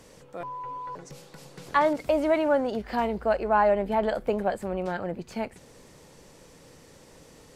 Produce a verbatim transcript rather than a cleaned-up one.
And is there anyone that you've kind of got your eye on? Have you had a little think about someone you might want to be texting?